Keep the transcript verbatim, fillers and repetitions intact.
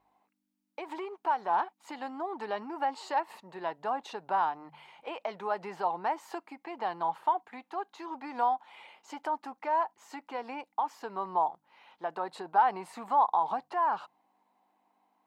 Evelyn Palla, c'est le nom de la nouvelle chef de la Deutsche Bahn et elle doit désormais s'occuper d'un enfant plutôt turbulent. C'est en tout cas ce qu'elle est en ce moment. La Deutsche Bahn est souvent en retard.